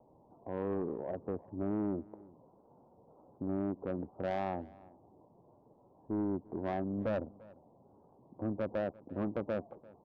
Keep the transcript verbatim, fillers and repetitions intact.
ou até snake, snake and frog, see it, wonder, don't attack, don't attack.